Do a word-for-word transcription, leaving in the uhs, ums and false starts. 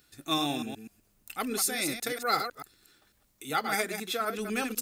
Um, I'm just saying, Tay Roc, y'all might have to get y'all new member